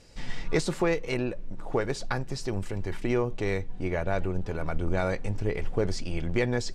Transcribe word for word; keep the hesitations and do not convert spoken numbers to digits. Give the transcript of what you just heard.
Esto fue el jueves antes de un frente frío que llegará durante la madrugada entre el jueves y el viernes.